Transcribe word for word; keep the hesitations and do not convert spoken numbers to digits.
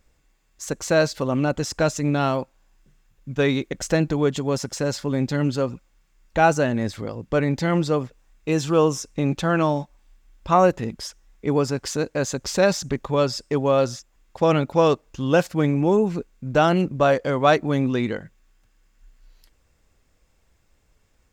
successful. I'm not discussing now the extent to which it was successful in terms of Gaza and Israel, but in terms of Israel's internal politics, it was a, a success because it was, quote unquote, left-wing move done by a right-wing leader.